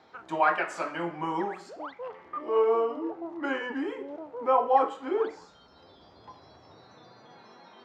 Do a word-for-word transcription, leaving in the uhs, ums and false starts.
Do I get some new moves? Uh, maybe. Now watch this.